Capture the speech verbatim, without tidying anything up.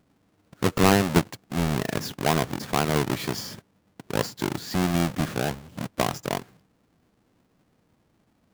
The client booked me as one of his final wishes was to see me before he passed on.